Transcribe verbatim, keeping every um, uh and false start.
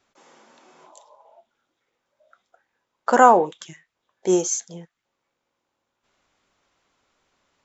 караоке песни